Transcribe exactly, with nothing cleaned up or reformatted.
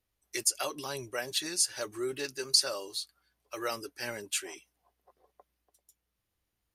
Its outlying branches have rooted themselves around the parent tree.